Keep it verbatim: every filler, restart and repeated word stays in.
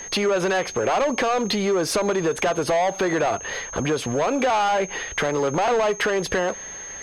to you as an expert. I don't come to you as somebody that's got this all figured out. I'm just one guy trying to live my life transparent.